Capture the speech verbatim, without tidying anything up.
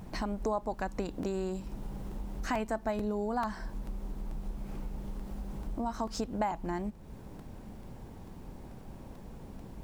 ทำตัวปกติดีใครจะไปรู้ล่ะว่าเขาคิดแบบนั้น